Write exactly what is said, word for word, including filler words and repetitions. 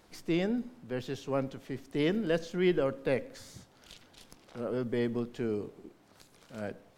sixteen, verses one to fifteen. Let's read our text so that we'll be able to uh,